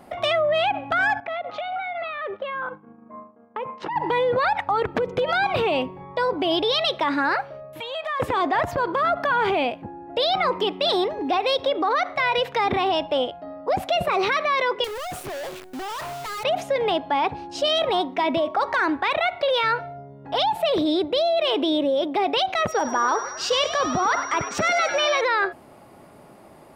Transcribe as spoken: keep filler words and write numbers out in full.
हुए भागकर जंगल में आ गया। अच्छा बलवान और बुद्धिमान है। तो भेड़िए ने कहा, सीधा साधा स्वभाव का है। तीनों के तीन गधे की बहुत तारीफ कर रहे थे। उसके सलाहदारों के मुंह से बहुत तारीफ सुनने पर शेर ने गधे को काम पर रख लिया। ऐसे ही धीरे धीरे गधे का स्वभाव शेर को बहुत अच्छा लगने लगा।